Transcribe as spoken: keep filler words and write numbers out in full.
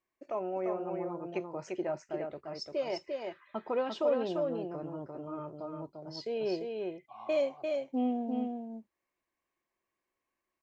と思うようなものが結構好きだったりとかして、あ、これは商人の文化なのかなと思ったし、で、で、うん、